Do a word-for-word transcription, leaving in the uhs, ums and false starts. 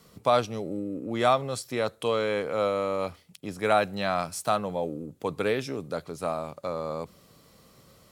pažnju u, u javnosti, a to je uh, izgradnja stanova u Podbrežju, dakle za uh,